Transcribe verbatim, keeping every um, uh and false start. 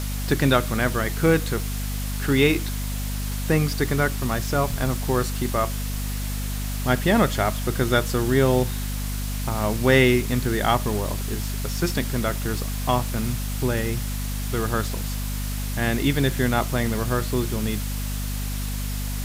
to conduct whenever I could, to create things to conduct for myself, and of course keep up my piano chops, because that's a real uh, way into the opera world, is assistant conductors often play the rehearsals. And even if you're not playing the rehearsals, you'll need